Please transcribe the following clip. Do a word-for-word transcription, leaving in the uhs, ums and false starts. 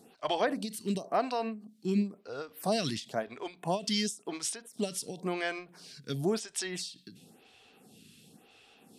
Aber heute geht es unter anderem um äh, Feierlichkeiten, um Partys, um Sitzplatzordnungen. Äh, wo sitze ich?